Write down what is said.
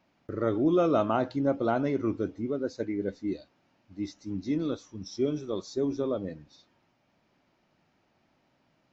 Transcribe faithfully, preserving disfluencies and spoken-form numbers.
Regula la màquina plana i rotativa de serigrafia, distingint les funcions dels seus elements.